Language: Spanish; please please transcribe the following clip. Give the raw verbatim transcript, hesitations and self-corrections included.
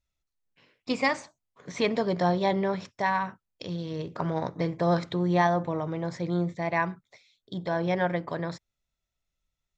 Quizás siento que todavía no está eh, como del todo estudiado, por lo menos en Instagram, y todavía no reconoce